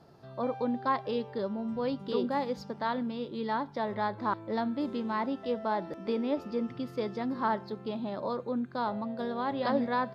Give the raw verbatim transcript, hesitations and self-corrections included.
और उनका एक मुंबई के डूंगा अस्पताल में इलाज चल रहा था। लंबी बीमारी के बाद दिनेश जिंदगी से जंग हार चुके हैं और उनका मंगलवार या रात